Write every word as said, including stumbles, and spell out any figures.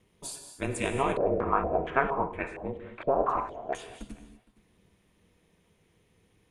wenn sie erneut einen gemeinsamen Standpunkt festlegen, Klartext sprechen.